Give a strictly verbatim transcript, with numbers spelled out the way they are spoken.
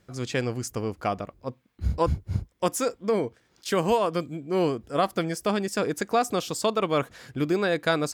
звичайно, виставив кадр. От, от, оце, ну, чого? Ну, раптом ні з того, ні з цього. І це класно, що Содерберг, людина, яка